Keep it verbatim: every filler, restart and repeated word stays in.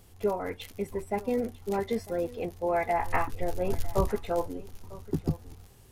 George is the second largest lake in Florida after Lake Okeechobee.